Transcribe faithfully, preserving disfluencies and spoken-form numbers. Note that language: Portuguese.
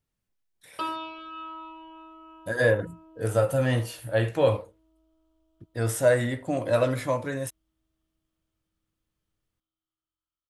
É, exatamente. Aí, pô, eu saí com. Ela me chamou pra ir nesse.